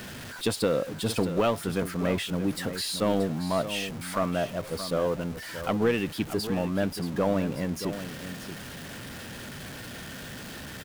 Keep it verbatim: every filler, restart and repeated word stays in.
just a just a wealth of information, and we took so much from that episode, and I'm ready to keep this momentum going into